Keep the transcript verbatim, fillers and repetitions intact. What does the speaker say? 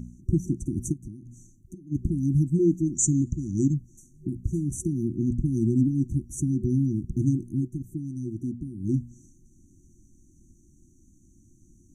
Pistons got a ticket, got on the plane, had more drinks on the plane, got passed out on the plane and woke up sober up, and then I got flying over Dubai.